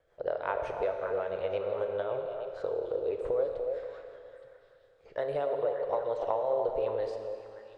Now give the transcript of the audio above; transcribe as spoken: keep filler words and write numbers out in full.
The app should be up and running any moment now, so we'll wait for it. And you have like almost all the famous